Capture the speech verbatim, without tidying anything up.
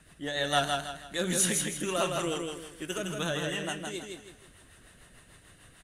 Ya elah, gak bisa gitu lah bro. Itu kan bahayanya nanti